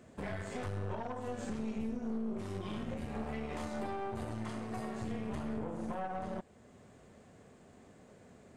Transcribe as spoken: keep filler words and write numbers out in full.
Oh, just see you.